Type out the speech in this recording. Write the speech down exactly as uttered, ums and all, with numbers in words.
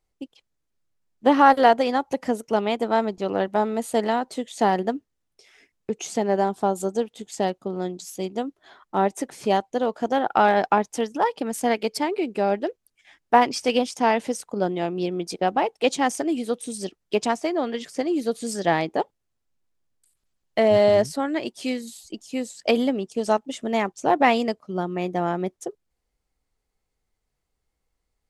Ve hala da inatla kazıklamaya devam ediyorlar. Ben mesela Turkcell'dim. üç seneden fazladır Turkcell kullanıcısıydım. Artık fiyatları o kadar ar- arttırdılar ki mesela geçen gün gördüm. Ben işte genç tarifesi kullanıyorum yirmi gigabayt. Geçen sene yüz otuz lira. Geçen sene de ondan önceki sene yüz otuz liraydı. Hı Ee, hı. sonra iki yüz, iki yüz elli mi iki yüz altmış mı ne yaptılar? Ben yine kullanmaya devam ettim.